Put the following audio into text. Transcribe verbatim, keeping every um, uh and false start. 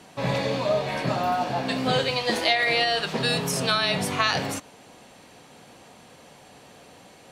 The clothing in this area, the boots, knives, hats.